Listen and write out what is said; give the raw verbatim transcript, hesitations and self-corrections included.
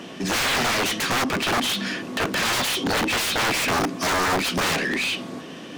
examine his competence to pass legislation on those matters.